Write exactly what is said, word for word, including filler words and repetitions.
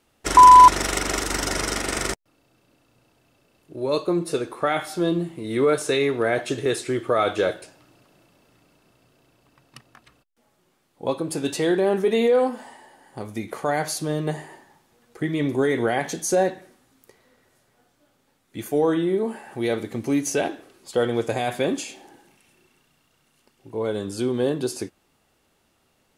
Welcome to the Craftsman U S A Ratchet History Project. Welcome to the teardown video of the Craftsman premium grade ratchet set. Before you, we have the complete set, starting with the half inch. We'll go ahead and zoom in just to